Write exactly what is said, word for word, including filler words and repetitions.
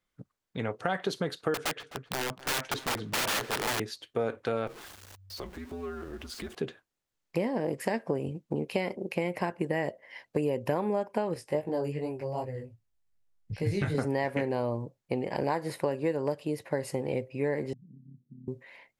you know, practice makes perfect. But, you know, practice makes better, at least. But uh, some people are just gifted. Yeah, exactly. You can't you can't copy that. But yeah, dumb luck though is definitely hitting the lottery because you just never know. And and I just feel like you're the luckiest person if you're just